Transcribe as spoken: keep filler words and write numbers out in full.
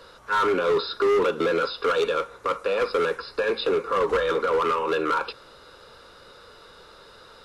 I'm no school administrator, but there's an extension program going on in my